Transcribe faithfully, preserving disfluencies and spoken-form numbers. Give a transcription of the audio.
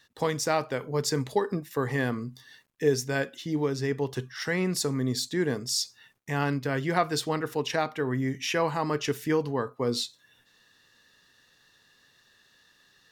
points out that what's important for him is that he was able to train so many students. And uh, you have this wonderful chapter where you show how much of field work was